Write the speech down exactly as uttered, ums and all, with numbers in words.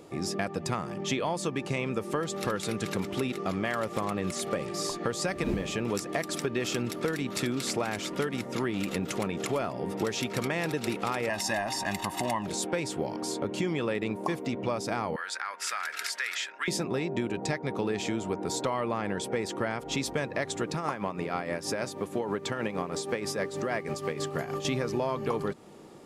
At the time, she also became the first person to complete a marathon in space. Her second mission was Expedition thirty-two slash thirty-three in twenty twelve, where she commanded the I S S and performed spacewalks, accumulating fifty plus hours outside the station. Recently, due to technical issues with the Starliner spacecraft, she spent extra time on the I S S before returning on a SpaceX Dragon spacecraft. She has logged over